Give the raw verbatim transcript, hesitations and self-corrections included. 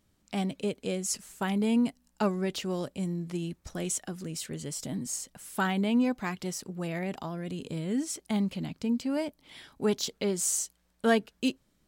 And it is finding a ritual in the place of least resistance, finding your practice where it already is and connecting to it, which is like,